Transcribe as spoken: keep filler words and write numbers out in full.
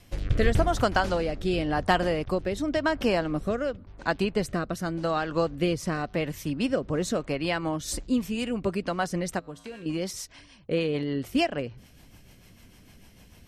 Te lo estamos contando hoy aquí en la tarde de COPE. Es un tema que a lo mejor a ti te está pasando algo desapercibido. Por eso queríamos incidir un poquito más en esta cuestión y es el cierre.